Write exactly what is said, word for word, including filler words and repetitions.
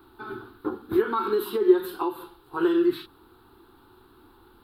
Wir machen es hier jetzt auf Holländisch.